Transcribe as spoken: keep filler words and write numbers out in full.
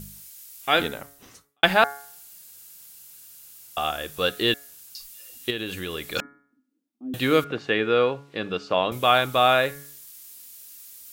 I've, you know, I have, I but it it is really good. I do have to say though, in the song "By and By,"